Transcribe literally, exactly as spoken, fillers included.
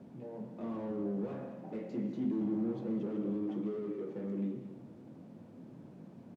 Um, what activity do you most enjoy doing together with your family?